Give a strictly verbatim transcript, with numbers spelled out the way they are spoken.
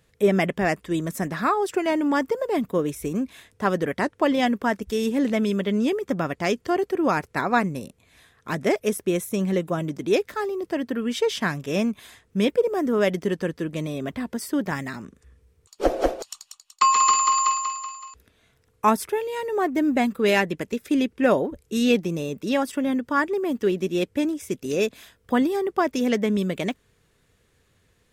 එය මැඩ පැවැත්වීම සඳහා ඕස්ට්‍රේලියානු මධ්‍යම බැංකුව විසින් තවදුරටත් පොලි අනුපාතිකයේ ඉහළ දැමීමට නියමිත බවටයි තොරතුරු වාර්තා වන්නේ. අද එස් බී එස් සිංහල ගුවන්විදුලියේ කාලීන තොරතුරු විශේෂාංගයෙන් මේ පිළිබඳව වැඩිදුර තොරතුරු ගෙන ඒමට අප සූදානම්. ඕස්ට්‍රේලියානු මධ්‍යම බැංකුවේ අධිපති ෆිලිප් ලෝව් ඊයේ දිනේදී ඕස්ට්‍රේලියානු පාර්ලිමේන්තුව ඉදිරියේ පෙනී සිටියේ පොලි අනුපාත ඉහළ දැමීම ගැන